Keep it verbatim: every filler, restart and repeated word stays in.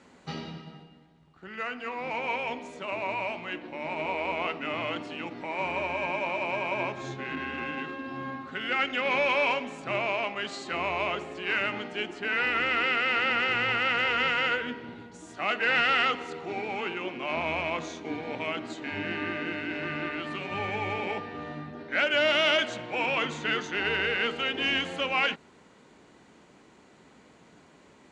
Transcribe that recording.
Клянемся мы памятью павших, клянемся мы счастьем детей, советскую нашу отчизну беречь больше жизни своей.